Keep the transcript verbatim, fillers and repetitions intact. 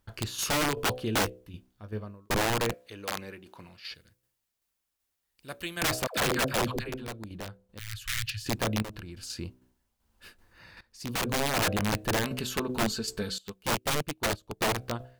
che solo pochi eletti avevano l'onore e l'onere di conoscere. La prima era stata legata ai poteri della guida e alla sua necessità di nutrirsi. Si vergognava di ammettere anche solo con se stesso che ai tempi quella scoperta